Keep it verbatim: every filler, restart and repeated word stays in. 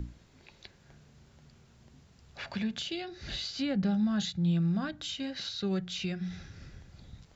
включи все домашние матчи сочи